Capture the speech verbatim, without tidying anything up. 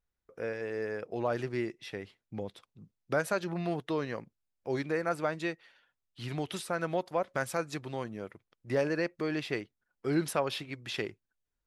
e, olaylı bir şey mod. Ben sadece bu modda oynuyorum. Oyunda en az bence yirmi otuz tane mod var. Ben sadece bunu oynuyorum. Diğerleri hep böyle şey. Ölüm savaşı gibi bir şey.